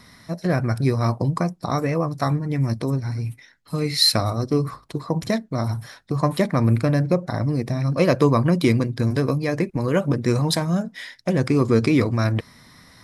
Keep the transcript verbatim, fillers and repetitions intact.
Đó, tức là mặc dù họ cũng có tỏ vẻ quan tâm nhưng mà tôi lại hơi sợ, tôi tôi không chắc là tôi không chắc là mình có nên kết bạn với người ta không. Ý là tôi vẫn nói chuyện bình thường, tôi vẫn giao tiếp mọi người rất bình thường, không sao hết. Đấy là cái về cái vụ mà